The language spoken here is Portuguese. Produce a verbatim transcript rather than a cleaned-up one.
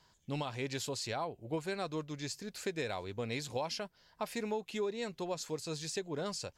Numa rede social, o governador do Distrito Federal, Ebanez Rocha, afirmou que orientou as forças de segurança